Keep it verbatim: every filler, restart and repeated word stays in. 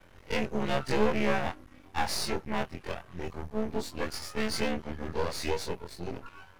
En una teoría axiomática de conjuntos, la existencia de un conjunto gaseoso postula